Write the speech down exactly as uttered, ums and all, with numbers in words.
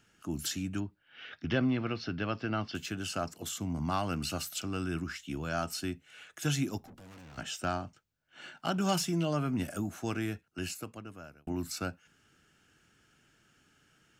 třídu, kde mě v roce devatenáct set šedesát osm málem zastřelili ruští vojáci, kteří okupovali náš stát, a dohasínala ve mně euforie listopadové revoluce